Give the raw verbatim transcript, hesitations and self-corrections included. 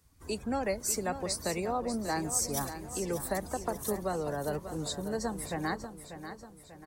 Ignore si la posterior abundància i l'oferta pertorbadora del consum desenfrenat